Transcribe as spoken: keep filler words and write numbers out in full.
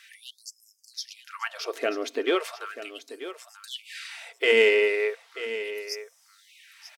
Rebaño social no exterior, fundamental no exterior, fundamental. Eh, eh,